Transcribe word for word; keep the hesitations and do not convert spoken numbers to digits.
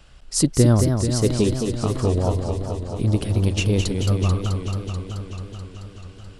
Sit down, said he, after a while, indicating a chair to Toba.